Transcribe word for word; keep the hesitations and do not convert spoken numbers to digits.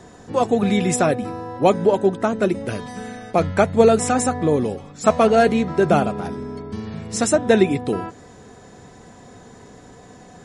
mo akong lilisanin, wag mo akong tataliktad, pagkat walang sasaklolo sa panganib na daratan. Sa sandaling ito,